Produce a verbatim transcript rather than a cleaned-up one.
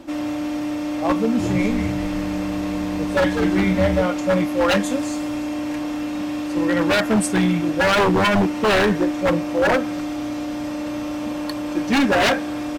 of the machine. It's actually reading right now twenty-four inches. So we're going to reference the Y one carriage at twenty-four. To do that,